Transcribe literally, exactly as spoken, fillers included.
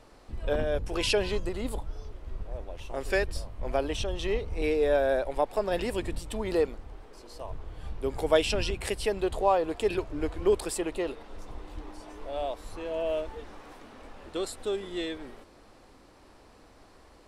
euh, pour échanger des livres. Ouais, en fait, on va l'échanger et euh, on va prendre un livre que Titou il aime. C'est ça. Donc on va échanger Chrétienne de Troyes et lequel, l'autre c'est lequel? Alors c'est euh, Dostoïevski.